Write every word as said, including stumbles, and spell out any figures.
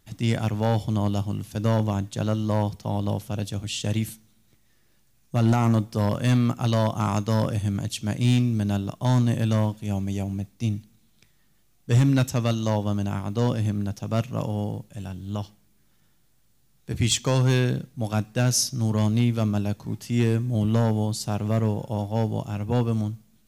اهدی ارواحنا له الفدا و عجل الله تعالی فرجه الشریف و اللعن الدائم علی اعدائهم اجمعین من الآن الی قیام یوم الدین بهم نتولا و من اعدائهم نتبرأ الی الله. به پیشگاه مقدس، نورانی و ملکوتی مولا و سرور و آقا و اربابمون